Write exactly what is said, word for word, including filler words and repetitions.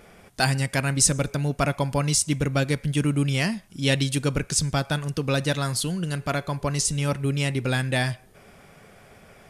Tak hanya karena bisa bertemu para komponis di berbagai penjuru dunia, Yadi juga berkesempatan untuk belajar langsung dengan para komponis senior dunia di Belanda.